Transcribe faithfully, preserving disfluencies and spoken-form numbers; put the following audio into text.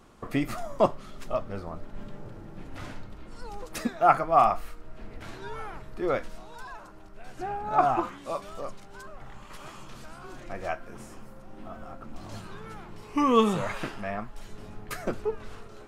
People. Oh, there's one. Knock him off. Do it. No. Ah. Oh, oh. I got this. I'll knock him off. Sorry, ma'am.